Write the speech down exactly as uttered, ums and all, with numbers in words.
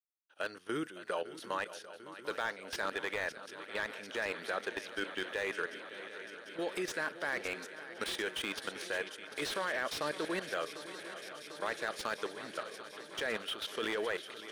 And voodoo dolls might. The banging sounded again, yanking James out of his voodoo daydream. What is that banging? Monsieur Cheeseman said. It's right outside the window. Right outside the window. James was fully awake.